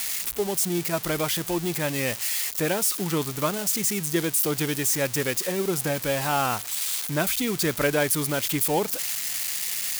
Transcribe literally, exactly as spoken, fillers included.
pomocníka pre vaše podnikanie. Teraz už od dvanásťtisícdeväťstodeväťdesiatdeväť eur z dé pé há. Navštívte predajcu značky Ford